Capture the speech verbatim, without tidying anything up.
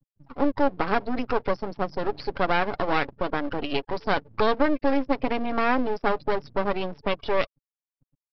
उनको बहादुरीको प्रशंसा स्वरूप शुक्रबार अवार्ड प्रदान गरिएको छ। Govern police एकाडेमीमा new south Wales प्रहरी इन्सपेक्टर